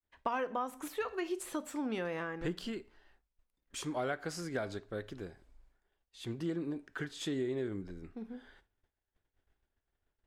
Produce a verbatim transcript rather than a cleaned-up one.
Bar- baskısı yok ve hiç satılmıyor yani. Peki şimdi alakasız gelecek belki de. Şimdi diyelim Kırçiçeği Yayın Evi mi dedin? Hı hı.